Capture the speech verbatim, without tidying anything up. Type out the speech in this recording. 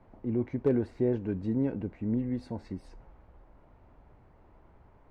Il occupait le siège de Digne depuis mille huit cent six.